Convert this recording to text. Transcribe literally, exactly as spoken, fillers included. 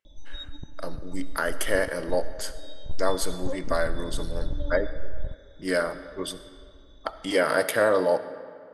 Um, we I Care a Lot. That was a movie by Rosamund Pike. Yeah, Rosa. Yeah, I Care a Lot.